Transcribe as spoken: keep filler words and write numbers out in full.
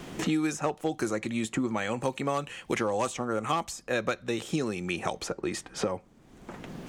Few is helpful because I could use two of my own Pokemon, which are a lot stronger than Hops, uh, but the healing me helps at least, so